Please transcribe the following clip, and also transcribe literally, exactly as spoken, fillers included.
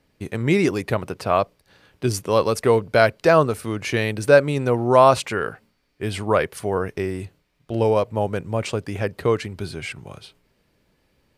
immediately come at the top. Does the, let's go back down the food chain. Does that mean the roster is ripe for a blow-up moment, much like the head coaching position was?